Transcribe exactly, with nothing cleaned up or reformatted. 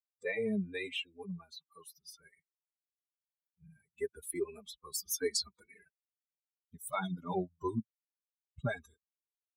Damnation. What am I supposed to say? I get the feeling I'm supposed to say something here. You find an old boot, plant it.